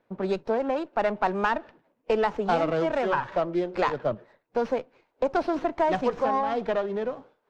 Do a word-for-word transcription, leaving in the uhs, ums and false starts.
un proyecto de ley para empalmar en la siguiente rebaja. También, claro. Entonces, estos son cerca de cinco... ¿La Fuerza Armada y Carabineros?